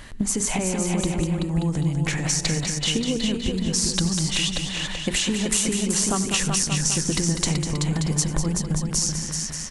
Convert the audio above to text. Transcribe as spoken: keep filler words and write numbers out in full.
Missus Hale would have been more than interested. She would have been astonished if she had seen the sumptuousness of the dinner table and its appointments.